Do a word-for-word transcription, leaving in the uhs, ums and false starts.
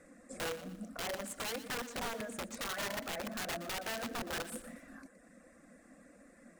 So I was very fortunate as a child. I had a mother who was